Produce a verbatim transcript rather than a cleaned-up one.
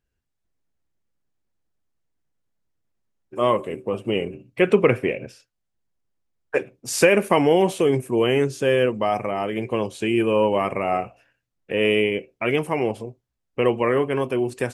Ok, pues bien, ¿qué tú prefieres? Ser famoso, influencer, barra alguien conocido, barra eh, alguien famoso, pero por algo que no te guste